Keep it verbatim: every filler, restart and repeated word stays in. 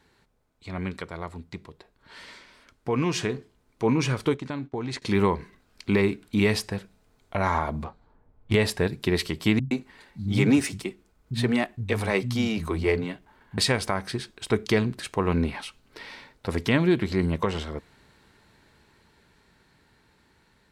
για να μην καταλάβουν τίποτε. Πονούσε, πονούσε αυτό και ήταν πολύ σκληρό, λέει η Έστερ Ραάμπ. Η Έστερ, κυρίες και κύριοι, mm. γεννήθηκε σε μια εβραϊκή οικογένεια μεσαίας τάξης στο Κέλμ της Πολωνίας. Το Δεκέμβριο του χίλια εννιακόσια σαράντα